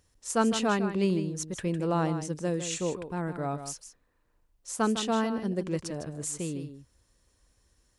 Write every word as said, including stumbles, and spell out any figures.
Sunshine gleams between the lines of those short paragraphs. Sunshine and the glitter of the sea.